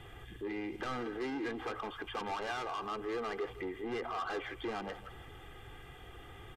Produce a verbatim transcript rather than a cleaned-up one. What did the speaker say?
et d'enlever une circonscription à Montréal, en en dire une en Gaspésie et en rajouter en Estrie.